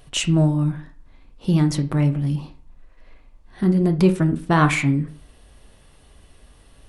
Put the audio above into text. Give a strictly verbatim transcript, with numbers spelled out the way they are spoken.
Much more, he answered bravely, and in a different fashion.